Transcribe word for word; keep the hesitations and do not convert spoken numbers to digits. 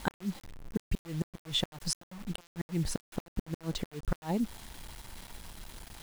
um, repeated the British officer, giving himself up in military pride.